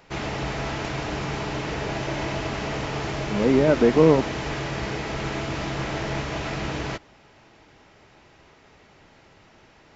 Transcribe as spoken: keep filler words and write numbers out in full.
वही है देखो।